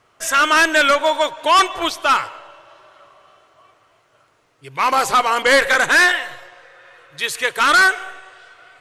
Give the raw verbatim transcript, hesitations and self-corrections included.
सामान्य लोगों को कौन पूछता? ये बाबा साहब आंबेडकर हैं जिसके कारण